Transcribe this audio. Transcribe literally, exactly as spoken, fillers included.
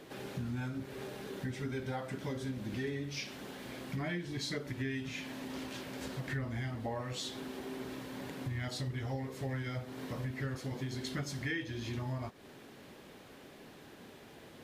And then here's where the adapter plugs into the gauge. And I usually set the gauge up here on the handlebars. You have somebody hold it for you, but be careful with these expensive gauges. You don't want to